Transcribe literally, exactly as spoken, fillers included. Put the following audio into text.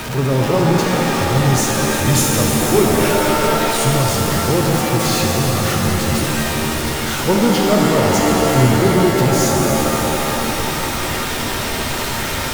Продолжал Ганнес Вистенбольдер сумасбродов по всему нашему миру. Он был женат дважды, и у него было три сына.